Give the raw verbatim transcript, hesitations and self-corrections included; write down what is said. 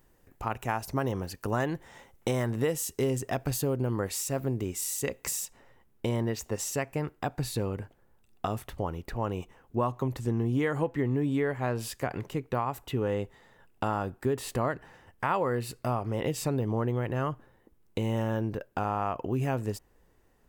podcast. My name is Glenn, and this is episode number seventy-six, and it's the second episode of twenty twenty. Welcome to the new year. Hope your new year has gotten kicked off to a uh, good start. Ours, oh man, it's Sunday morning right now, and uh, we have this